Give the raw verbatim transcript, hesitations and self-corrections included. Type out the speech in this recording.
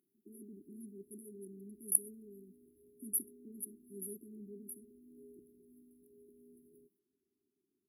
بالايد وكده وان انت ازاي تمسك الكوره صح وازاي تعمل دريبل صح.